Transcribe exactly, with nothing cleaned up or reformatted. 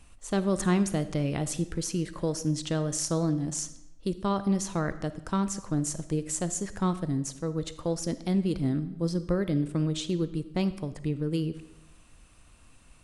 Several times that day, as he perceived Coulson's jealous sullenness, he thought in his heart that the consequence of the excessive confidence for which Coulson envied him was a burden from which he would be thankful to be relieved.